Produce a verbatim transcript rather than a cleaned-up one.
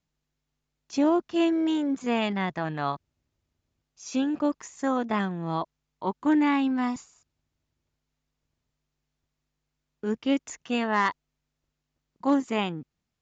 朝県民税などの申告相談を行います。受付は午前